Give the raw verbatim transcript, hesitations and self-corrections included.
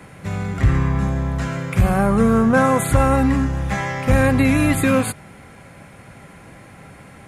Caramel sun, candies you're